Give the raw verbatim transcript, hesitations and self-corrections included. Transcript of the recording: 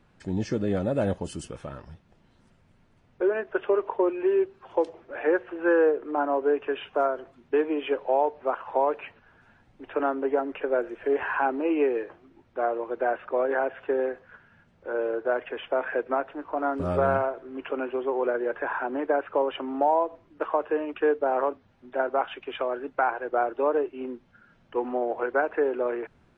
بینی شده یا نه در این خصوص بفرمایید. ببینید به طور کلی خب حفظ منابع کشور به ویژه آب و خاک میتونم بگم که وظیفه همه در واقع دستگاهی هست که در کشور خدمت میکنن و میتونه جزء اولویت همه دستگاه باشه. ما به خاطر اینکه به هر حال در بخش کشاورزی بهره بردار این دو موهبت الهی